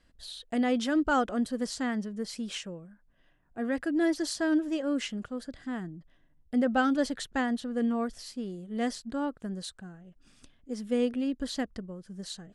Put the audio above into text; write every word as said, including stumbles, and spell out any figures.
and I jump out onto the sands of the seashore. I recognize the sound of the ocean close at hand, and the boundless expanse of the North Sea, less dark than the sky, is vaguely perceptible to the sight.